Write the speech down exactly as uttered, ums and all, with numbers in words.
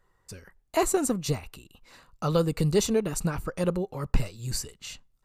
Essence of Jackie, a leather conditioner that's not for edible or pet usage.